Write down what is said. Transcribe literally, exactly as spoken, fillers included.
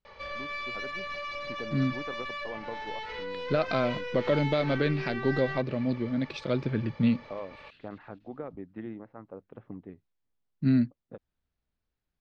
فلوس والحاجات دي، عشان كان امم الكمبيوتر بياخد طبعا برضه احسن لا، آه، بكتير. بقارن بقى ما بين حجوجة وحضرموت بما انك اشتغلت في الاتنين. اه كان حجوجة بيديلي مثلا تلاتة آلاف ومتين. امم